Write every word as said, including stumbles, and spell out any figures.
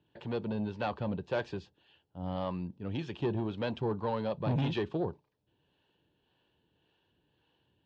commitment and is now coming to Texas. Um, you know, he's a kid who was mentored growing up by mm-hmm. T J Ford.